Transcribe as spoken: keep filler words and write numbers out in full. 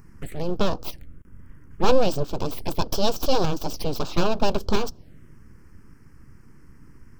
being built. One reason for this is that T S T allows us to use a higher grade of plastic